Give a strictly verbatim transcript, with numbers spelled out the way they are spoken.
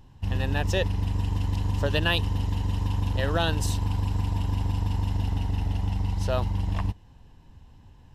And then that's it for the night. It runs. So